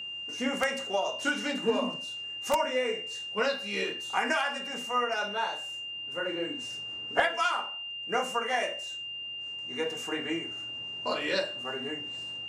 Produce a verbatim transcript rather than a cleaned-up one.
vinte-trois. vinte-trois. forty-eight. quarante-oito. I know how to do for uh, math. Very good. Hey, Bob! Don't forget, you get the free beer. Oh, yeah. Very good.